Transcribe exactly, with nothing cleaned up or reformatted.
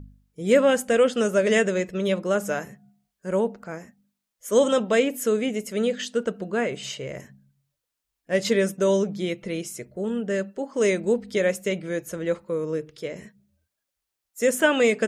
Ева осторожно заглядывает мне в глаза. Робко. Словно боится увидеть в них что-то пугающее. А через долгие три секунды пухлые губки растягиваются в легкой улыбке. Те самые,